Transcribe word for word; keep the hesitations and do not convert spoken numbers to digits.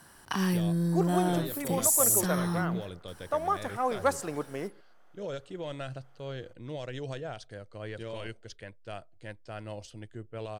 I Good win to free Tämä on mahtavaa, how you wrestling with me. Joo, ja kiva on nähdä toi nuori Juha Jääskä, joka on I F K ykköskenttään kenttään noussut, niin kyllä pelaa